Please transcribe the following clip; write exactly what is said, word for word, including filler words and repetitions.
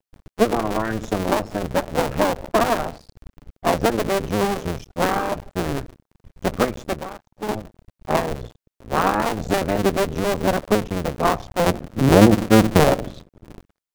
we're going to learn some lessons that will help us as individuals who strive to, to preach the gospel, as wives of individuals that are preaching the gospel, ministry tips